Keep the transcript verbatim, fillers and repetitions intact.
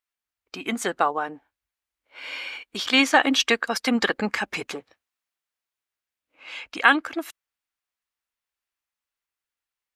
Die Inselbauern. Ich lese ein Stück aus dem dritten Kapitel. Die Ankunft